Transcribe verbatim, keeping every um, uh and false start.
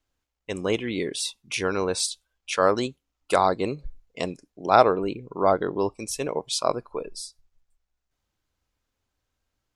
In later years, journalists Charlie Goggin and latterly Roger Wilkinson oversaw the quiz.